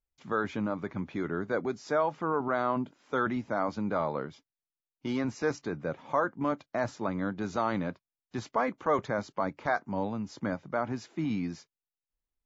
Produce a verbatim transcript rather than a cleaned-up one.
version of the computer that would sell for around thirty thousand dollars. He insisted that Hartmut Esslinger design it, despite protests by Catmull and Smith about his fees.